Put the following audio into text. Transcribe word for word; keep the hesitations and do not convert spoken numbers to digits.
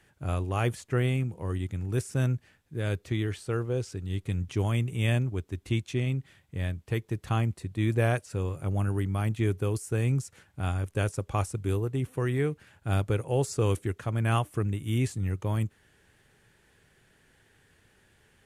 uh, live stream, or you can listen uh, to your service, and you can join in with the teaching and take the time to do that. So I want to remind you of those things, uh, if that's a possibility for you. Uh, but also, if you're coming out from the east and you're going